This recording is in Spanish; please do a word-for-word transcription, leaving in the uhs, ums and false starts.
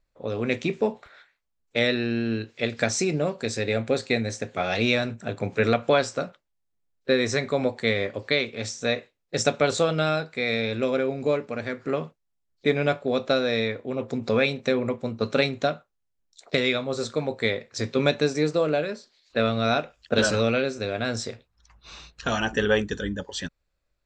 o de un equipo. El, el casino, que serían pues quienes te pagarían al cumplir la apuesta, te dicen como que, ok, este, esta persona que logre un gol, por ejemplo, tiene una cuota de uno punto veinte, uno punto treinta, que digamos es como que si tú metes diez dólares, te van a dar trece Claro. dólares de ganancia. Ya ganaste el veinte, treinta por ciento.